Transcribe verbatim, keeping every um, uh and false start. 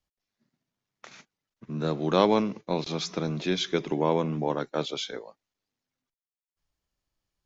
Devoraven els estrangers que trobaven vora casa seva.